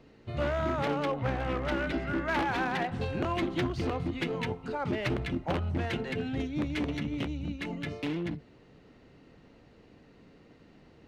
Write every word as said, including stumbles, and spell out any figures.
The well runs dry, no use of you coming on bended knees.